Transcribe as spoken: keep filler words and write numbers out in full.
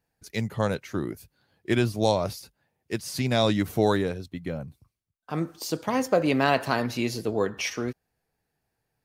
its incarnate truth. It is lost. Its senile euphoria has begun. I'm surprised by the amount of times he uses the word truth.